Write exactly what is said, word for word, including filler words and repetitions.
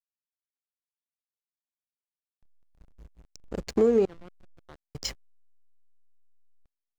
От мумии можно говорить.